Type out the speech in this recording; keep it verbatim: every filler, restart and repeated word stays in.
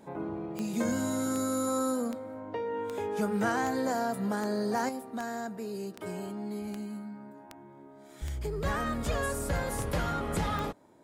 You, you're my love, my life, my beginning. And I'm just so stuck.